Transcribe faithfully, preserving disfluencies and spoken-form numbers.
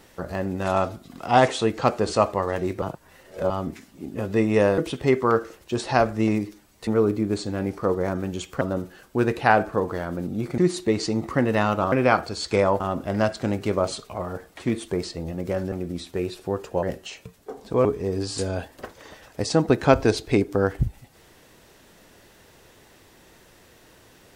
And uh, I actually cut this up already, but um, you know, the uh, strips of paper just have the to really do this in any program and just print them with a C A D program, and you can tooth spacing, print it out, on, print it out to scale, um, and that's going to give us our tooth spacing. And again, they're going to be spaced for twelve inch. So what is uh, I simply cut this paper